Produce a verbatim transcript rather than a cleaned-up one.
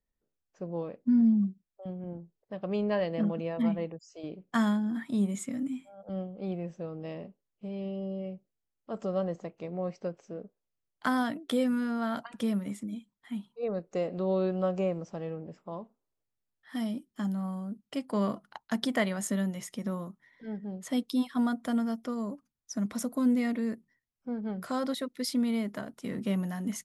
すごい。うん。うんうん。なんかみんなでね、盛り上がれはい。るし、ああ、いいですよね。うんうん、いいですよね。へえ。あと何でしたっけもう一つ。ああ、ゲームは、ゲームですね。はい。ゲームってどんなゲームされるんですか？はい。あの、結構飽きたりはするんですけど、うんうん。最近ハマったのだと、そのパソコンでやるうんうん。カードショップシミュレーターっていうゲームなんです